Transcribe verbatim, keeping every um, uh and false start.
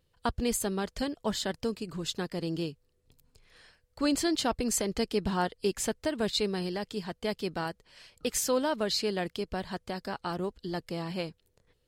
अपने समर्थन और शर्तों की घोषणा करेंगे। क्वींसलैंड शॉपिंग सेंटर के बाहर एक सत्तर वर्षीय महिला की हत्या के बाद एक सोलह वर्षीय लड़के पर हत्या का आरोप लग गया है।